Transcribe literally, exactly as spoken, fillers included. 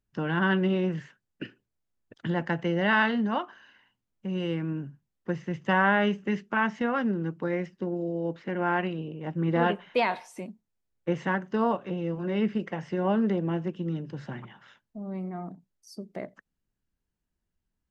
restaurantes, la catedral, ¿no? Em, pues está este espacio en donde puedes tú observar y admirar, Turetear, sí. exacto, eh, una edificación de más de quinientos años. Uy, no, súper.